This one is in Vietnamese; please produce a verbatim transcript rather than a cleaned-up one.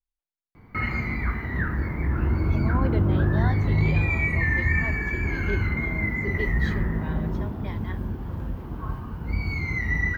Em ơi, đợt này nhá, chị ờ, có kế hoạch chị định ờ, dự định chuyển vào trong Đà Nẵng.